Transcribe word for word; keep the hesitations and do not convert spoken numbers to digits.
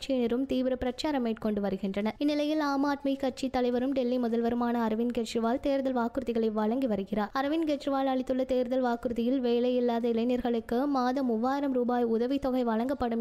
கட்சியினரும் தீவிர பிரச்சாரம் மேற்கொண்டு வருகின்றனர். இந்நிலையில் ஆம் ஆத்மி கட்சி தலைவரும் டெல்லி முதல்வருமான அரவிந்த் கெஜ்ரிவால் தேர்தல் வாக்குறுதிகளை வழங்கி வருகிறார். அரவிந்த் கெஜ்ரிவால் அளித்துள்ள தேர்தல் வாக்குறுதியில் வேலை இல்லாத இளைஞர்களுக்கு மாதம் மூவாயிரம் ரூபாய் உதவித்தொகை வழங்கப்படும்